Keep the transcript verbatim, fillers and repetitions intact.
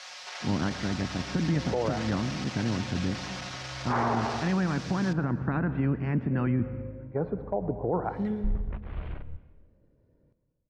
Well, actually, I guess I could be if I'm too young, which anyone could be. Um, anyway, my point is that I'm proud of you and to know you. I guess it's called the Gorak.